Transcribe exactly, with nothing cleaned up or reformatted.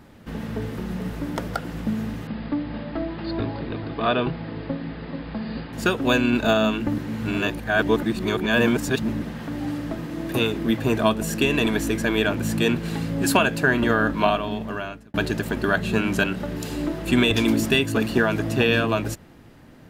Just gonna clean up the bottom. So when um, paint, repaint all the skin, any mistakes I made on the skin, you just want to turn your model around to a bunch of different directions, and if you made any mistakes like here on the tail, on the